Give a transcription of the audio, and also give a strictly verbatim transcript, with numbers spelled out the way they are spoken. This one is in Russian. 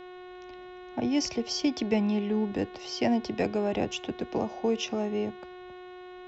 А если все тебя не любят, все на тебя говорят, что ты плохой человек?